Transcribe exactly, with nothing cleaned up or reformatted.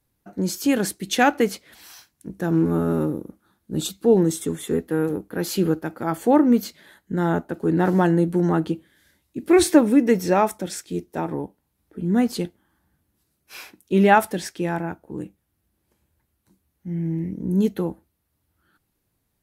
отнести, распечатать, там, значит, полностью все это красиво так оформить на такой нормальной бумаге и просто выдать за авторские таро. Понимаете? Или авторские оракулы. Не то.